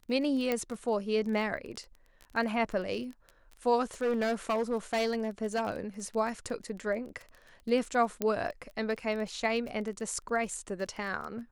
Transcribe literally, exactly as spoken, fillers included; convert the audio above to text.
Many years before he had married. Unhappily, for through no fault or failing of his own, his wife took to drink, left off work, and became a shame and a disgrace to the town.